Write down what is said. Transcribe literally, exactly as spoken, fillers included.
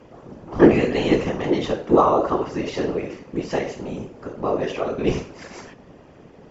How do you think you can manage a two hour conversation with besides me while we're struggling?